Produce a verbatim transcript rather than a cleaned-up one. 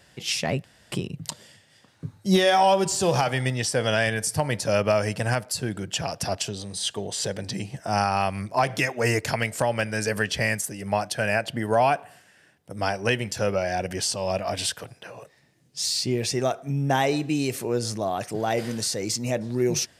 shaky. Yeah, I would still have him in your seventeen. It's Tommy Turbo. He can have two good chart touches and score seventy. Um, I get where you're coming from, and there's every chance that you might turn out to be right. But, mate, leaving Turbo out of your side, I just couldn't do it. Seriously, like maybe if it was like later in the season, you had real